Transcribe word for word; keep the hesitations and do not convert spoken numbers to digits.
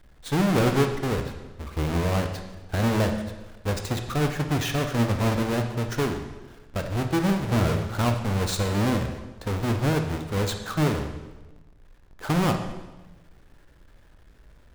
Soon Rover appeared, looking right and left, lest his prey should be sheltering behind a rock or tree, but he didn't know Halfman was so near till he heard his voice calling, "Come up!"